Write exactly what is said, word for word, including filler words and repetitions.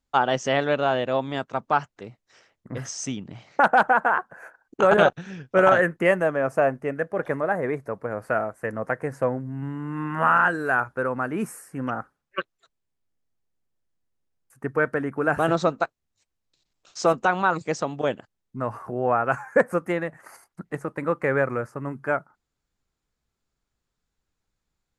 Para ese es el verdadero me atrapaste. Es cine. Coño, pero entiéndeme, o sea, entiende por qué no las he visto, pues, o sea, se nota que son malas, pero malísimas. Ese tipo de películas, Bueno, son tan, son tan malos que son buenas. no, guara, eso tiene, eso tengo que verlo, eso nunca.